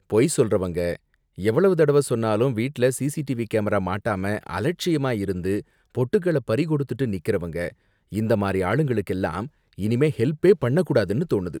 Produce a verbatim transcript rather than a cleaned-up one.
பொய் சொல்றவங்க, எவ்வளவு தடவ சொன்னாலும் வீட்ல சிசிடிவி கேமரா மாட்டாம அலட்சியமா இருந்து பொட்டுக்கள பறிகொடுத்துட்டு நிக்கறவங்க, இந்த மாரி ஆளுங்களுக்கெல்லாம் இனிமே ஹெல்பே பண்ணக் கூடாதுன்னு தோணுது.